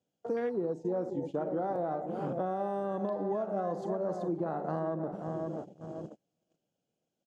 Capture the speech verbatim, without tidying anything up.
There, yes, yes, you've shot your eye out. Um, what else? What else do we got? Um, um, um